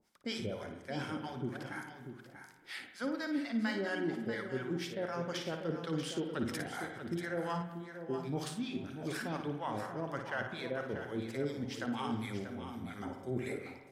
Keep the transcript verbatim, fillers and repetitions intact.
عودتها زودا من الميال والاشتراء وشابرتم سوقلتها تروا ومخزين الخاض بعض وبشاكيرا بويتين مجتمعان ومعقولة